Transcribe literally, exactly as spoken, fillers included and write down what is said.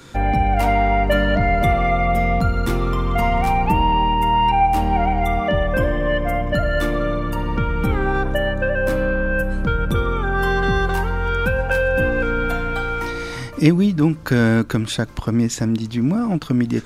Et oui, donc, euh, comme chaque premier samedi du mois, entre midi et